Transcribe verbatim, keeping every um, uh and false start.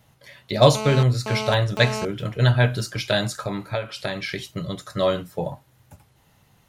Die Ausbildung des Gesteins wechselt und innerhalb des Gesteins kommen Kalksteinschichten und Knollen vor.